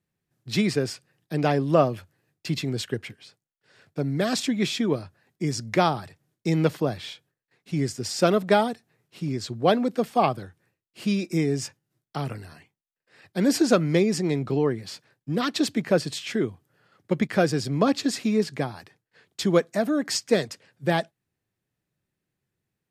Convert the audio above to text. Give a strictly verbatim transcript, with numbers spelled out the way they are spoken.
Jesus, and I love teaching the scriptures. But Master Yeshua is God in the flesh. He is the Son of God. He is one with the Father. He is Adonai. And this is amazing and glorious, not just because it's true, but because as much as he is God, to whatever extent that